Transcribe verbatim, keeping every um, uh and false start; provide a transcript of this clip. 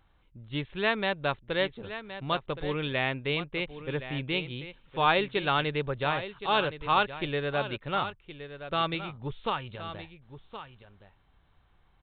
जिसलै में दफतरै च म्हत्तवपूर्ण लैन-देन ते रसीदें गी फाइल च लाने दे बजाए हर थाह्‌र खिल्लरे दा दिक्खनां तां मिगी गुस्सा आई जंदा ऐ।